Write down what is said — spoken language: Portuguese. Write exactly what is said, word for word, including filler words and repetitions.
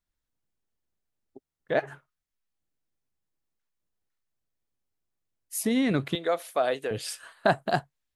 Quer? Sim, no King of Fighters.